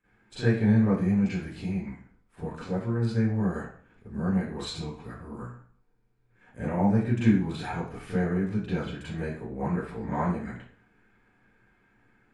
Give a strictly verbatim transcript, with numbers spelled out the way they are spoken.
taken in by the image of the king, for clever as they were, the mermaid was still cleverer, and all they could do was to help the fairy of the desert to make a wonderful monument.